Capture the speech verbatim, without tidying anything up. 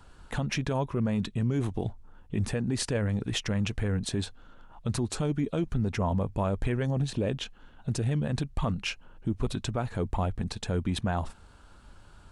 Country Dog remained immovable, intently staring at the strange appearances, until Toby opened the drama by appearing on his ledge, and to him entered Punch, who put a tobacco pipe into Toby's mouth.